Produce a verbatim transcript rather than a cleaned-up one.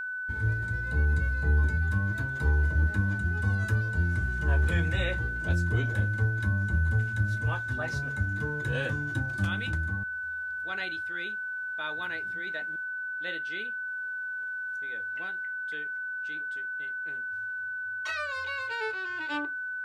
No boom there. That's good, man. It's mic placement. Yeah. Timing, one eighty-three, bar one eighty-three, that letter G. Here we go. One, two, G, two, and, and.